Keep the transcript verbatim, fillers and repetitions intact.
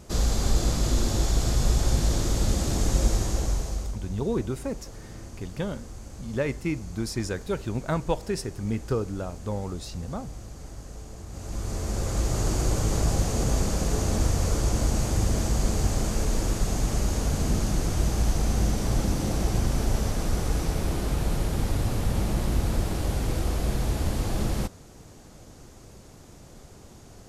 De Niro est de fait quelqu'un, il a été de ces acteurs qui ont importé cette méthode-là dans le cinéma.